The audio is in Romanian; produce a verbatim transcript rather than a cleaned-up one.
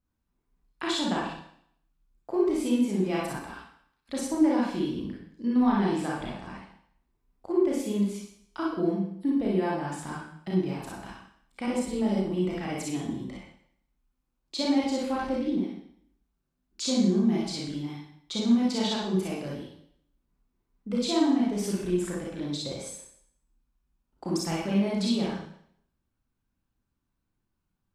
Așadar, cum te simți în viața ta? Răspunde la feeling, nu analiza prea tare. Cum te simți acum, în perioada asta, în viața ta? Care-s primele cuvinte care îți vin în minte? Ce merge foarte bine? Ce nu merge bine? Ce nu merge așa cum ți-ai dori? De ce anume te surprinzi că te plângi des? Cum stai cu energia?